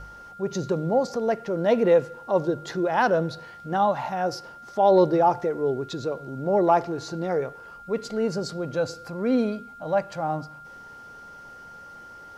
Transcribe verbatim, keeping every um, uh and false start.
which is the most electronegative of the two atoms, now has followed the octet rule, which is a more likely scenario, which leaves us with just three electrons